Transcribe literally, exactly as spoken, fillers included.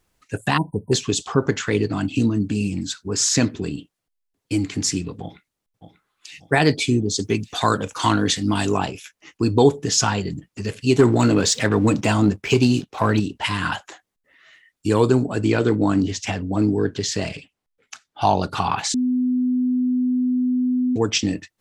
The fact that this was perpetrated on human beings was simply inconceivable. Gratitude is a big part of Connor's and my life. We both decided that if either one of us ever went down the pity party path, the other, the other one just had one word to say: Holocaust. Fortunate